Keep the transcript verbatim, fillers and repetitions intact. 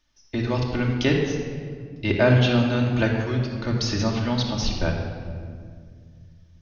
Edward Plunkett et Algernon Blackwood comme ses influences principales.